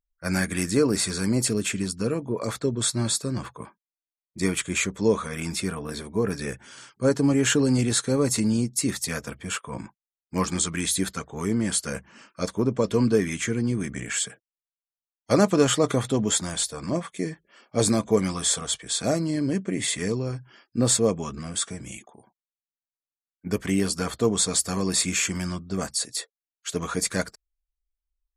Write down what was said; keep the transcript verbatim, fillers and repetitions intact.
Она огляделась и заметила через дорогу автобусную остановку. Девочка еще плохо ориентировалась в городе, поэтому решила не рисковать и не идти в театр пешком. Можно забрести в такое место, откуда потом до вечера не выберешься. Она подошла к автобусной остановке, ознакомилась с расписанием и присела на свободную скамейку. До приезда автобуса оставалось еще минут двадцать. Чтобы хоть как-то